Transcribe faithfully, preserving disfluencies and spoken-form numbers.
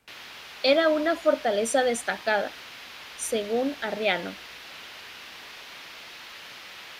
Era una fortaleza destacada, según Arriano.